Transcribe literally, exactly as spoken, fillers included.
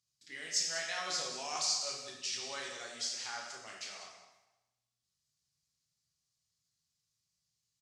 experiencing right now is a loss of the joy that I used to have for my job.